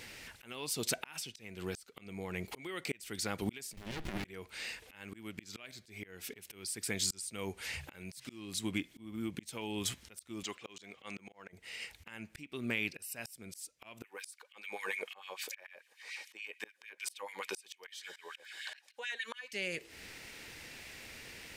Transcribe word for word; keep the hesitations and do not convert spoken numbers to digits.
and also to ascertain the risk on the morning. When we were kids, for example, we listened to local radio, and we would be delighted to hear if, if there was six inches of snow, and schools would be we would be told that schools were closing on the morning, and people made assessments of the risk on the morning of uh, the, the the storm or the situation that they were in. Well, in my day,